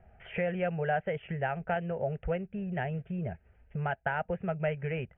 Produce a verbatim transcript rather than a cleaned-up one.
Australia mula sa Sri Lanka noong twenty nineteen matapos mag-migrate